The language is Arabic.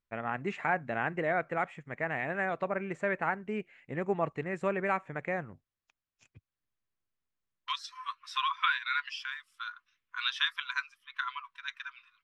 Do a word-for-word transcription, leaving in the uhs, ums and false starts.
انا ما عنديش حد، انا عندي لعيبه ما بتلعبش في مكانها، يعني انا يعتبر اللي ثابت عندي انيجو مارتينيز هو اللي بيلعب في مكانه. بص هو بصراحة يعني أنا مش شايف، أنا شايف اللي هانز فليك عمله كده كده من